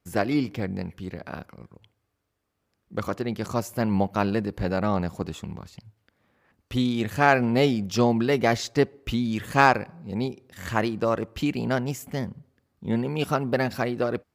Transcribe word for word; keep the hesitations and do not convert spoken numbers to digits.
ذلیل کردن پیر عقل رو، به خاطر اینکه خواستن مقلد پدران خودشون باشن. پیرخر نی جمله گشته پیرخر، یعنی خریدار پیر اینا نیستن، اینا نمیخوان برن خریدار